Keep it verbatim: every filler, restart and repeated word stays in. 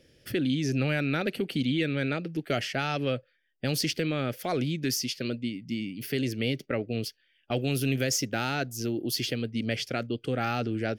feliz, não é nada que eu queria, não é nada do que eu achava. É um sistema falido, esse sistema de, de infelizmente, para alguns, algumas universidades, o, o sistema de mestrado, doutorado já